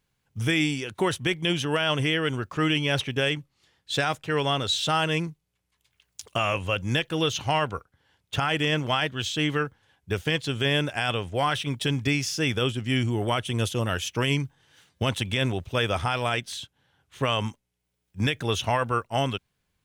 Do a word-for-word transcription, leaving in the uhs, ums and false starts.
The, of course, big news around here in recruiting yesterday, South Carolina signing of uh, Nicholas Harbor, tight end, wide receiver, defensive end out of Washington, D C Those of you who are watching us on our stream, once again, we'll play the highlights from Nicholas Harbor on the